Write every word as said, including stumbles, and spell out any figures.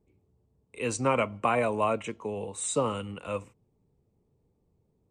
is not a biological son of